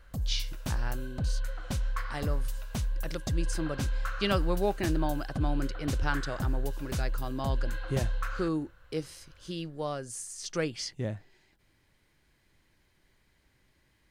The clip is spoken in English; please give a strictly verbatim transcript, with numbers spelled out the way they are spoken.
and I love I'd love to meet somebody. You know, we're working in the moment at the moment in the Panto, and we're working with a guy called Morgan. Yeah. Who, if he was straight, yeah.